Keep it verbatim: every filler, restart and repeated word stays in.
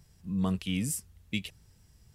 monkeys because